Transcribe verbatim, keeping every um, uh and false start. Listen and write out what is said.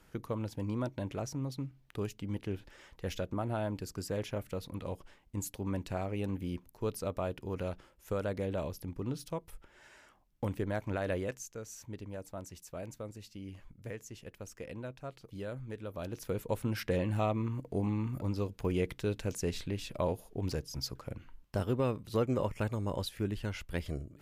bekommen, dass wir niemanden entlassen müssen durch die Mittel der Stadt Mannheim, des Gesellschafters und auch Instrumentarien wie Kurzarbeit oder Fördergelder aus dem Bundestopf. Und wir merken leider jetzt, dass mit dem Jahr zweitausendzweiundzwanzig die Welt sich etwas geändert hat. Wir mittlerweile zwölf offene Stellen haben, um unsere Projekte tatsächlich auch umsetzen zu können. Darüber sollten wir auch gleich nochmal ausführlicher sprechen.